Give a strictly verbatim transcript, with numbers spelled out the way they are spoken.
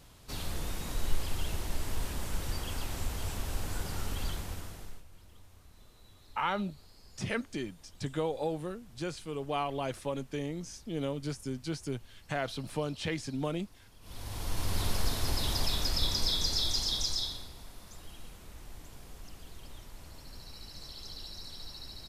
I'm tempted to go over just for the wildlife fun and things, you know, just to just to have some fun chasing money.